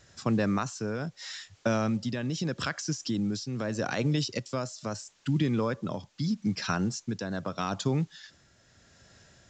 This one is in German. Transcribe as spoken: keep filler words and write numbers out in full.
von der Masse, ähm, die dann nicht in eine Praxis gehen müssen, weil sie eigentlich etwas, was du den Leuten auch bieten kannst mit deiner Beratung,